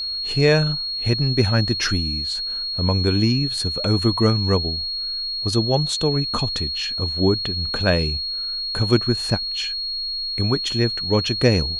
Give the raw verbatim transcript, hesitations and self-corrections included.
Here, hidden behind the trees, among the leaves of overgrown rubble, was a one-storey cottage of wood and clay, covered with thatch, in which lived Roger Gale,